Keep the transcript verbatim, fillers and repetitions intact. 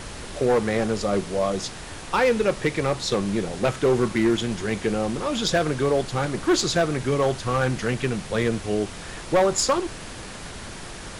poor man as I was, I ended up picking up some, you know, leftover beers and drinking them, and I was just having a good old time, and Chris is having a good old time drinking and playing pool. Well, at some